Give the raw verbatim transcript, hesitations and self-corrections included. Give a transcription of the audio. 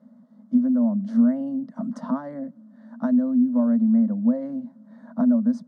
Even though I'm drained, I'm tired, I know you've already made a way. I know this